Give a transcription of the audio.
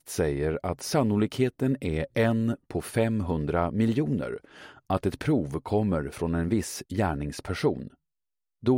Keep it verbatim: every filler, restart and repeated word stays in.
säger att sannolikheten är en på femhundra miljoner att ett prov kommer från en viss gärningsperson. Då